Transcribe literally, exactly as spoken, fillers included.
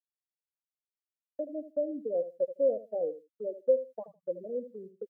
It was dangerous for Theophilus to exist past the nosy